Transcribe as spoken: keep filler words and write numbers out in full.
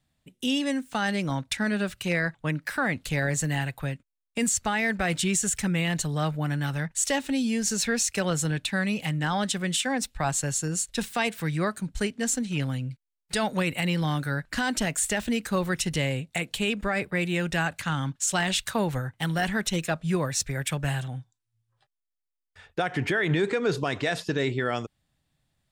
even finding alternative care when current care is inadequate. Inspired by Jesus' command to love one another, Stephanie uses her skill as an attorney and knowledge of insurance processes to fight for your completeness and healing. Don't wait any longer. Contact Stephanie Cover today at k bright radio dot com slash cover and let her take up your spiritual battle. Doctor Jerry Newcomb is my guest today here on the